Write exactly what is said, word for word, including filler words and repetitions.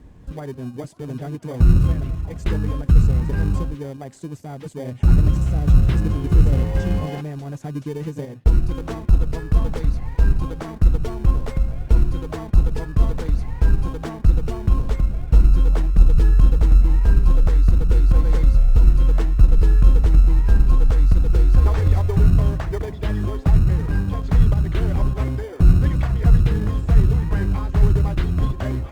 Whiter than what's spilling down your throat. Exterior like missiles, the interior like suicide was red. I can exercise you, it's living with his head. Cheat on your man, man, that's how you get at his head. Bum to the bum, to the bum, to the base. Bum to the bum, to the bum, bum to the bum, to the bum, to the base. Bum to the bum, to the bum, bum to the bum, to the boom, to the boom, boom, to the base, to the base, to the base. Bum to the boom, to the boom, to the boom, boom, to the base, to the base. Now baby, I'm the ripper, your baby daddy's worst nightmare. Catch me by the glare, I was right there. Niggas got me everything we say. Louis Vuitton, I know it in my G P A.